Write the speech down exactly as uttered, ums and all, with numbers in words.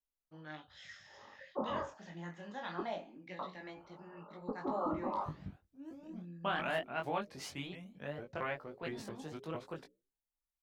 Un però scusami, la zanzara non è gratuitamente, mhmm, provocatorio? Mhmm, Mhmm. guara, eh, a volte sì, ehm, però ecco, questo, cioè se tu lo ascolti